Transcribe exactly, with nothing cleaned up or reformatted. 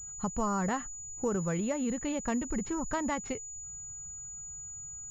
அப்பாடா, ஒரு வழியா இருக்கைய கண்டுபிடிச்சு உக்காந்தாச்சு.